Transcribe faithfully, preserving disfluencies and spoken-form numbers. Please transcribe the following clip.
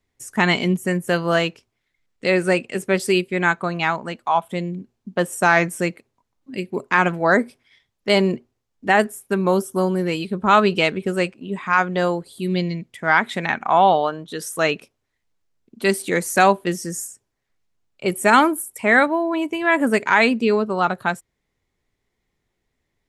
kind of instance of like there's like especially if you're not going out like often besides like like w- out of work, then that's the most lonely that you could probably get because like you have no human interaction at all and just like just yourself is just it sounds terrible when you think about it because like I deal with a lot of customers